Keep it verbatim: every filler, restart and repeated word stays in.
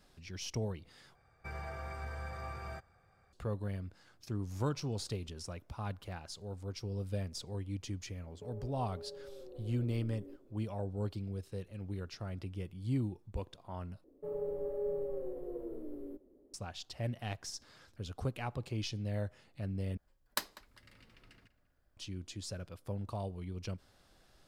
your story. Program through virtual stages like podcasts or virtual events or YouTube channels or blogs, you name it, we are working with it, and we are trying to get you booked on slash ten X. There's a quick application there, and then you to set up a phone call where you will jump